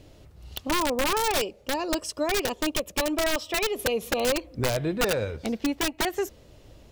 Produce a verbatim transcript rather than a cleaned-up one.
All right, that looks great. I think it's gun barrel straight, as they say. That it is. And if you think this is